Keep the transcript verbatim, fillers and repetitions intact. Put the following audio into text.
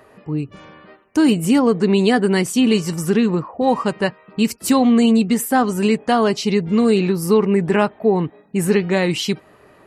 Бы. То и дело до меня доносились взрывы хохота, и в темные небеса взлетал очередной иллюзорный дракон, изрыгающий